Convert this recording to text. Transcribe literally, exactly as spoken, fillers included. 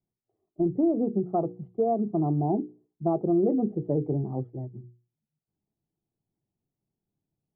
In pear wiken foar it ferstjerren fan har man waard er in libbensfersekering ôfsletten.